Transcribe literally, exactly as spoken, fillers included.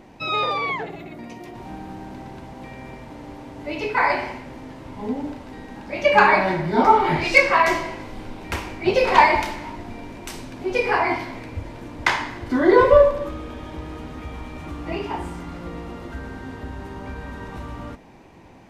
Read your card. Oh. Read your card. Oh my gosh. Read your card. Read your card. Read your card. Three of them? Three tests.